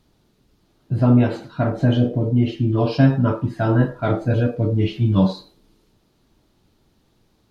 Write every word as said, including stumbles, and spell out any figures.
Zamiast "harcerze podnieśli nosze" napisane "harcerze podnieśli nos".